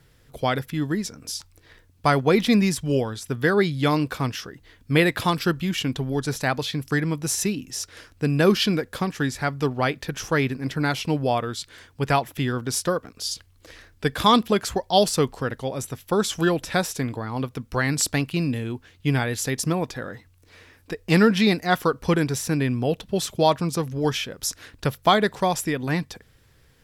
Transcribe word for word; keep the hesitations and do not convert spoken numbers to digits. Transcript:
Quite a few reasons. By waging these wars, the very young country made a contribution towards establishing freedom of the seas, the notion that countries have the right to trade in international waters without fear of disturbance. The conflicts were also critical as the first real testing ground of the brand spanking new United States military. The energy and effort put into sending multiple squadrons of warships to fight across the Atlantic